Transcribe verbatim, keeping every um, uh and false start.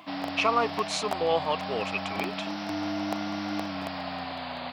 Shall I put some more hot water to it?